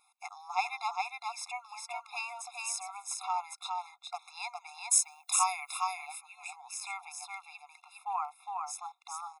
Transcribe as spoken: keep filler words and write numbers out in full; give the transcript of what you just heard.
It lighted up eastern window panes of the servants' cottage, but the inmates, tired, tired from usual serving of the evening before, slept on.